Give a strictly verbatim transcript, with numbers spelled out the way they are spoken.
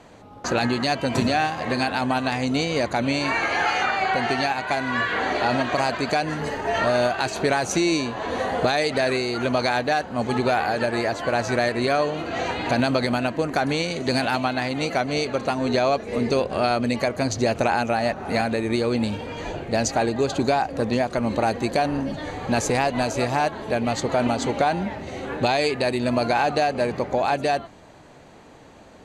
Selanjutnya tentunya dengan amanah ini ya kami tentunya akan uh, memperhatikan uh, aspirasi baik dari lembaga adat maupun juga dari aspirasi rakyat Riau, karena bagaimanapun kami dengan amanah ini kami bertanggung jawab untuk uh, meningkatkan kesejahteraan rakyat yang ada di Riau ini, dan sekaligus juga tentunya akan memperhatikan nasihat-nasihat dan masukan-masukan baik dari lembaga adat, dari tokoh adat.